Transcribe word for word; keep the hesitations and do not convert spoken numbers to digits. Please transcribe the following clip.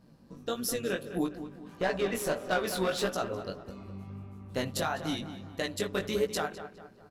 उत्तम सिंग राजपूत ह्या गेली सत्तावीस वर्ष चालवतात. त्यांच्या आधी त्यांचे पती हे चार